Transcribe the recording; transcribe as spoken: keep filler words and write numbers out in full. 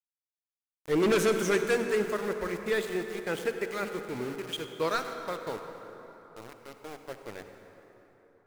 En mil novecentos oitenta, informes policiais identifican sete clans do fume. Un deles é Dorado Falcón. Falcón é.